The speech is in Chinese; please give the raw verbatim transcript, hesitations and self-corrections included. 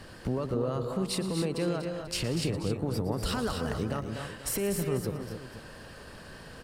不过搿个欢喜和美剧个前景回顾辰光太长了，伊讲三十分钟。